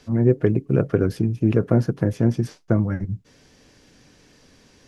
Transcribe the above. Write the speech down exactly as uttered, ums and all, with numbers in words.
media película, pero sí, si le pones atención, sí están buenos.